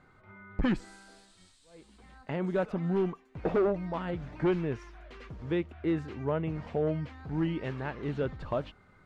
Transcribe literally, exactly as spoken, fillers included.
Peace. Right. And we got some room. Oh my goodness. Vic is running home free, and that is a touch.